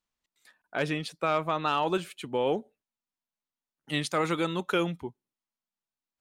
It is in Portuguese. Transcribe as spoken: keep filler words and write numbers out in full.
A gente tava na aula de futebol, e a gente tava jogando no campo.